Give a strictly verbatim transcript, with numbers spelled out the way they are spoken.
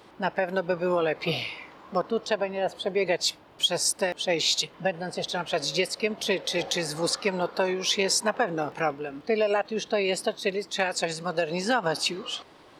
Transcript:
na pewno by było lepiej, bo tu trzeba nieraz przebiegać przez te przejście. Będąc jeszcze na przykład z dzieckiem czy, czy, czy z wózkiem, no to już jest na pewno problem. Tyle lat już to jest, to czyli trzeba coś zmodernizować już.